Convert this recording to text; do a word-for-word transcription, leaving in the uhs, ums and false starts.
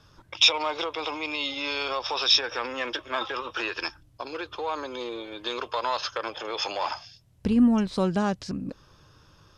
Cel mai greu pentru mine a fost aceea că mi-am pierdut prieteni. Am murit oameni din grupa noastră care nu trebuiau să moară. Primul soldat